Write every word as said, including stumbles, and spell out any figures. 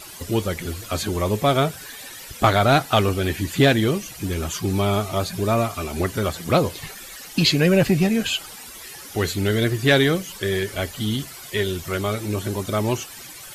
La cuota que el asegurado paga pagará a los beneficiarios de la suma asegurada a la muerte del asegurado. ¿Y si no hay beneficiarios? Pues si no hay beneficiarios, eh, aquí el problema nos encontramos